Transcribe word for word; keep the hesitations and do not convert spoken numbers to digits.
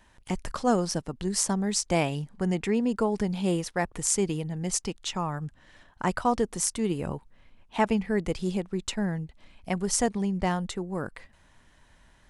At the close of a blue summer's day, when the dreamy golden haze wrapped the city in a mystic charm, I called at the studio, having heard that he had returned and was settling down to work.